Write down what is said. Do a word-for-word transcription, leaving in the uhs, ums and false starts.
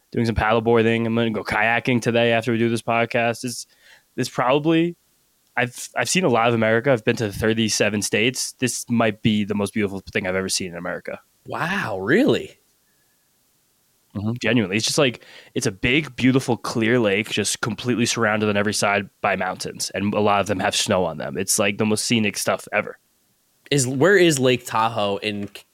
doing some paddleboarding. I'm going to go kayaking today after we do this podcast. It's, it's probably, I've I've seen a lot of America. I've been to thirty-seven states. This might be the most beautiful thing I've ever seen in America. Wow, really? Mm-hmm. Genuinely. It's just like, it's a big, beautiful, clear lake, just completely surrounded on every side by mountains. And a lot of them have snow on them. It's like the most scenic stuff ever. Is Where is Lake Tahoe in